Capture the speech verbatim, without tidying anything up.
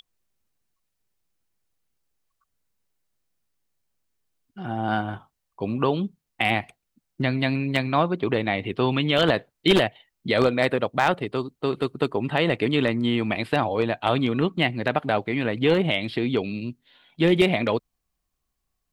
À, cũng đúng. À, nhân nhân nhân nói với chủ đề này thì tôi mới nhớ là, ý là dạo gần đây tôi đọc báo thì tôi tôi tôi tôi cũng thấy là kiểu như là nhiều mạng xã hội là ở nhiều nước nha, người ta bắt đầu kiểu như là giới hạn sử dụng, giới giới hạn độ